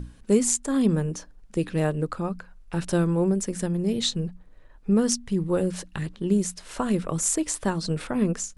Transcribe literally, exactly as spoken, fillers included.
"This diamond," declared Lecoq, after a moment's examination, "must be worth at least five or six thousand francs."